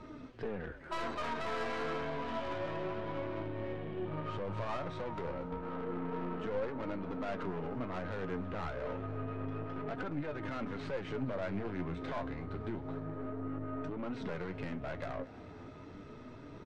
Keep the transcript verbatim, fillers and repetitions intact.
There. So far, so good. Joey went into the back room and I heard him dial. I couldn't hear the conversation, but I knew he was talking to Duke. Two minutes later, he came back out.